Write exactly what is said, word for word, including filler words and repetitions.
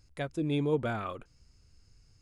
Captain Nemo bowed.